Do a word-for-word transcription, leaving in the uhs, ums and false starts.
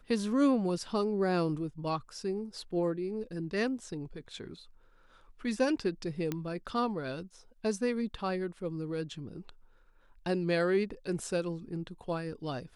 His room was hung round with boxing, sporting, and dancing pictures, presented to him by comrades as they retired from the regiment and married and settled into quiet life.